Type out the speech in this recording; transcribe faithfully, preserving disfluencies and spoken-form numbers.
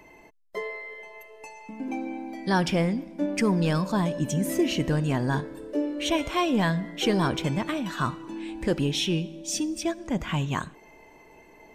老陈种棉花已经四十多年了，晒太阳是老陈的爱好，特别是新疆的太阳。